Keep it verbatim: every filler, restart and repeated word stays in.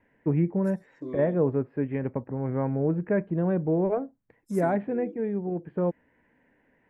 o rico, né, pega, usa o seu dinheiro para promover uma música que não é boa e acha, né, Sim. que o pessoal